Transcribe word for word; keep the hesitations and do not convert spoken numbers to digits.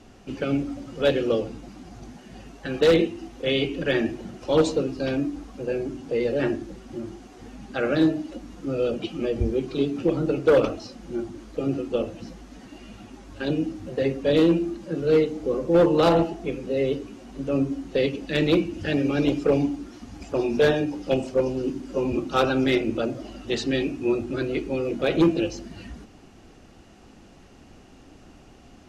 become very low. And they pay rent. Most of them then pay rent. You know. A rent, uh, maybe weekly, two hundred dollars. You know, two hundred dollars. And they pay they for all life if they don't take any any money from from bank or from from other men, but this men want money only by interest.